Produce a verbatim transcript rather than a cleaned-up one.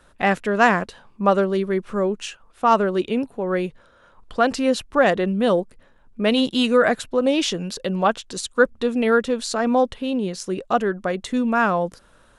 After that, motherly reproach, fatherly inquiry, plenteous bread and milk, many eager explanations, and much descriptive narrative simultaneously uttered by two mouths,